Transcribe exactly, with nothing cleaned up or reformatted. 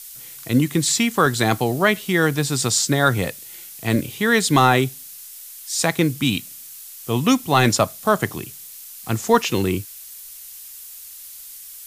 And you can see, for example, right here, this is a snare hit. And here is my second beat. The loop lines up perfectly. Unfortunately,